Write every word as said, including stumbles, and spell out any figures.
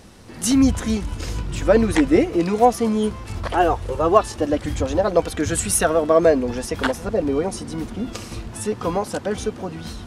Dimitri, tu vas nous aider et nous renseigner. Alors, on va voir si tu as de la culture générale. Non, parce que je suis serveur barman, donc je sais comment ça s'appelle. Mais voyons si Dimitri sait comment s'appelle ce produit.